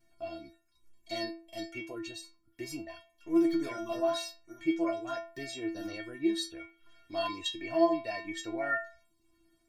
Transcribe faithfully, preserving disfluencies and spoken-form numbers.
Um, and, and people are just busy now. Or they could be all a lot, yeah. People are a lot busier than yeah. they ever used to. Mom used to be home, dad used to work.